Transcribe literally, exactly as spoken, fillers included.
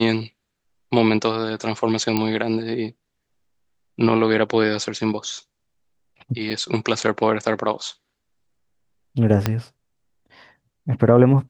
en momentos de transformación muy grandes y no lo hubiera podido hacer sin vos. Y es un placer poder estar para vos. Gracias. Espero hablemos